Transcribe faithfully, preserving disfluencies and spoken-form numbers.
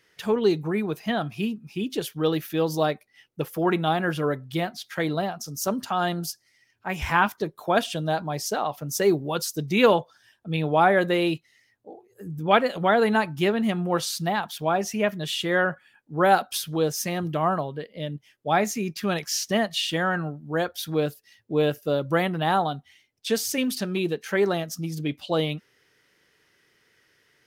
totally agree with him. He he just really feels like the 49ers are against Trey Lance. And sometimes I have to question that myself and say, what's the deal? I mean, why are they why did, why are they not giving him more snaps? Why is he having to share reps with Sam Darnold? And why is he to an extent sharing reps with, with uh, Brandon Allen? It just seems to me that Trey Lance needs to be playing